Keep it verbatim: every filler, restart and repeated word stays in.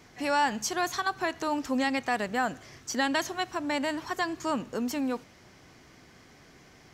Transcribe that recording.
대한 칠월 산업활동 동향에 따르면 지난달 소매 판매는 화장품, 음식료